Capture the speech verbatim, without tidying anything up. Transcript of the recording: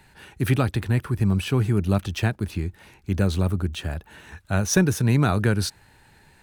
If you'd like to connect with him, I'm sure he would love to chat with you. He does love a good chat. Uh, send us an email. Go to